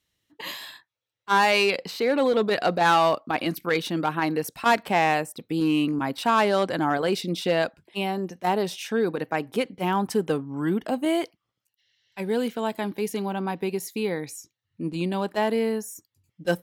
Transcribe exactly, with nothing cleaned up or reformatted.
I shared a little bit about my inspiration behind this podcast being my child and our relationship, and that is true. But if I get down to the root of it, I really feel like I'm facing one of my biggest fears. And do you know what that is? The